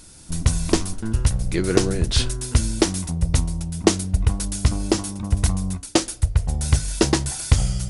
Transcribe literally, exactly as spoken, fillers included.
Give it a rinse.